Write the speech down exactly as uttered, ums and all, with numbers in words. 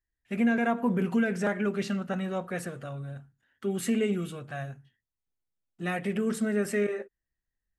लेकिन अगर आपको बिल्कुल एग्जैक्ट लोकेशन बतानी है तो आप कैसे बताओगे? तो उसी लिए यूज होता है। लैटिट्यूड्स में जैसे